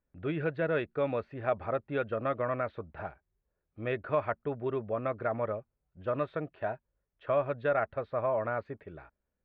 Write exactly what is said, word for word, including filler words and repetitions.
ଦୁଇ ହଜାର ଏକ ମସିହା ଭାରତୀୟ ଜନଗଣନା ସୁଦ୍ଧା ମେଘହାଟୁବୁରୁ ବନ ଗ୍ରାମର ଜନସଂଖ୍ୟା ଛଅ ହଜାର ଆଠଶହ ଅଣାଅଶୀ ଥିଲା।